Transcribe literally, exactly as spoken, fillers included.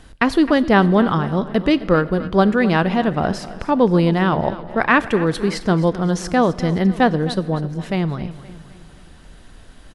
As we went down one aisle, a big bird went blundering out ahead of us, probably an owl, for afterwards we stumbled on a skeleton and feathers of one of the family.